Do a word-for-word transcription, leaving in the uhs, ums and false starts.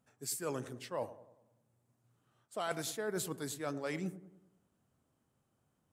is still in control. So I had to share this with this young lady.